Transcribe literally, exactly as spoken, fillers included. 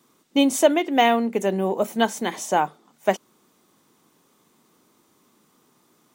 Ni'n symud mewn gyda nhw wythnos nesa, felly